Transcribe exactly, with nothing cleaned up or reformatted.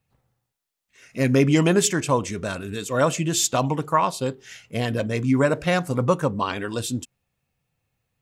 And maybe your minister told you about it, or else you just stumbled across it, and uh, maybe you read a pamphlet, a book of mine, or listened to